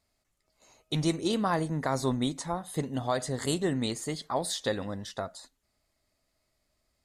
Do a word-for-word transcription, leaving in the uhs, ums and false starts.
In dem ehemaligen Gasometer finden heute regelmäßig Ausstellungen statt.